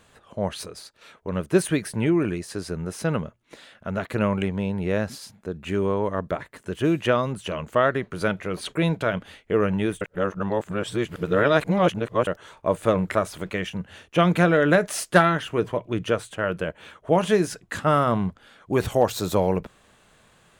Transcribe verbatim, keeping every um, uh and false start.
Horses, one of this week's new releases in the cinema. And that can only mean, yes, the duo are back. The two Johns, John Fardy, presenter of Screen Time here on News of film classification. John Keller, let's start with what we just heard there. What is Calm with Horses all about?